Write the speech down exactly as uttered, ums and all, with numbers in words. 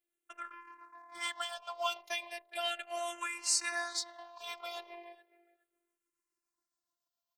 Amen. The one thing that God always says, amen.